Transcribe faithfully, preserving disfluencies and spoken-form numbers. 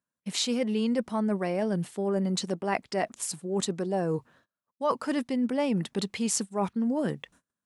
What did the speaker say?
If she had leaned upon the rail and fallen into the black depths of water below, what could have been blamed but a piece of rotten wood?